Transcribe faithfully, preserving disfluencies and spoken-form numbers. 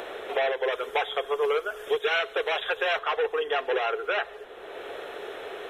bog'liq bo'ladi, boshqa to'ladi. Bu janobatda boshqacha qabul qilingan bo'lardi-da.